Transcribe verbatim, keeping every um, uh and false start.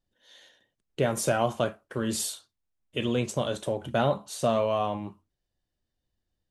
down south, like Greece, Italy, it's not as talked about. So um